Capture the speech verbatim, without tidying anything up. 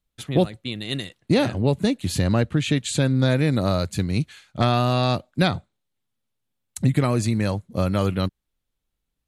Just mean well, like being in it. Yeah, yeah. Well, thank you, Sam. I appreciate you sending that in uh, to me. Uh, now, you can always email uh, another dumb